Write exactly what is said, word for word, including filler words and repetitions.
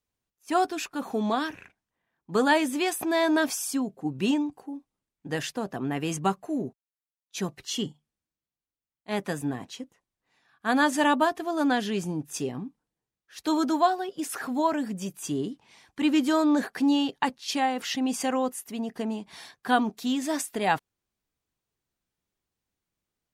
Тетушка Хумар была известная на всю Кубинку, да что там, на весь Баку, Чопчи. Это значит, она зарабатывала на жизнь тем, что выдувала из хворых детей, приведенных к ней отчаявшимися родственниками, комки застряв